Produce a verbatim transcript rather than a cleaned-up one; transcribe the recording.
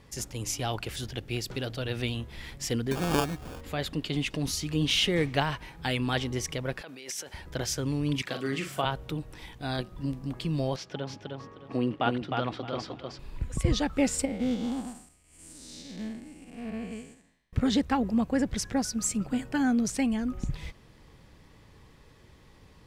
Existencial que a fisioterapia respiratória vem sendo desenvolvida faz com que a gente consiga enxergar a imagem desse quebra-cabeça, traçando um indicador de fato uh, que mostra o impacto, o impacto da nossa atuação. Você já percebe projetar alguma coisa para os próximos cinquenta anos, cem anos?